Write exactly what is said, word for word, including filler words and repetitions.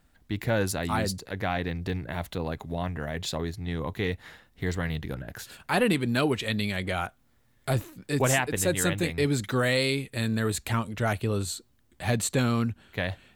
because I used I'd, a guide and didn't have to like wander. I just always knew, okay, here's where I need to go next. I didn't even know which ending I got. I, what happened it said in your something, ending? It was gray and there was Count Dracula's headstone. Okay.